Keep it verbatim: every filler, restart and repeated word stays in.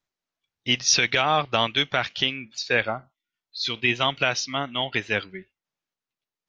Il se gare dans deux parkings différents, sur des emplacements non réservés.